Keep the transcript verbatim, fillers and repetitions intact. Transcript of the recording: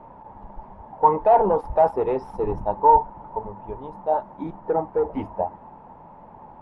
Juan Carlos Cáceres se destacó como pianista y trompetista.